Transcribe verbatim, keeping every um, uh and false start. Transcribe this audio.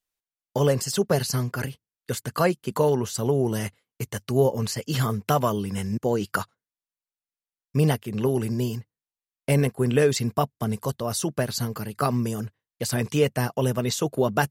Olen se supersankari, josta kaikki koulussa luulee, että tuo on se ihan tavallinen poika. Minäkin luulin niin, ennen kuin löysin pappani kotoa supersankarikammion ja sain tietää olevani sukua